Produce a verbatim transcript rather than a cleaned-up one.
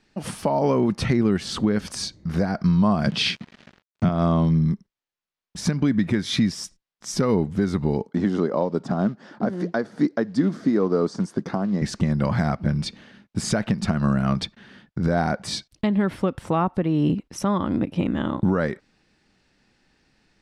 follow Taylor Swift that much, um, simply because she's so visible usually all the time. Mm-hmm. I, f- I, f- I do feel, though, since the Kanye scandal happened the second time around, that... And her flip-floppity song that came out. Right.